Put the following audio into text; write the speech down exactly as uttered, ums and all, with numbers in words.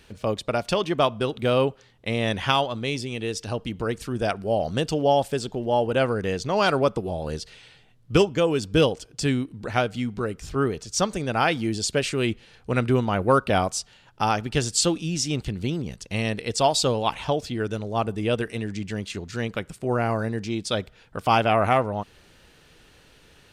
folks, but I've told you about Built Go and how amazing it is to help you break through that wall, mental wall, physical wall, whatever it is, no matter what the wall is. Built Go is built to have you break through it. It's something that I use, especially when I'm doing my workouts, uh, because it's so easy and convenient. And it's also a lot healthier than a lot of the other energy drinks you'll drink, like the four-hour energy. It's like, or five-hour, however long.